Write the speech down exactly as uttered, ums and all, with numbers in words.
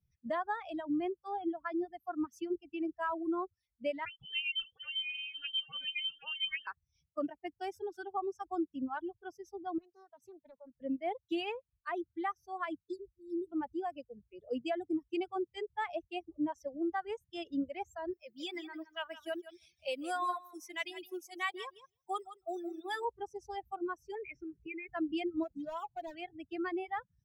dada el aumento en los años de formación que tienen cada uno de las... Con respecto a eso, nosotros vamos a continuar los procesos de aumento de dotación, pero comprender que hay plazos, hay tiempos y normativa que cumplir. Hoy día lo que nos tiene contenta es que es una segunda vez que ingresan, eh, vienen a nuestra región eh, nuevos funcionarios y funcionarias con un nuevo proceso de formación. Eso nos tiene también motivados para ver de qué manera